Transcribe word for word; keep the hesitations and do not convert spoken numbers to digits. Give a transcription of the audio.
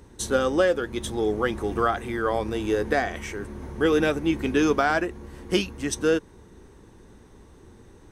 The leather gets a little wrinkled right here on the uh, dash. There's really nothing you can do about it. Heat just does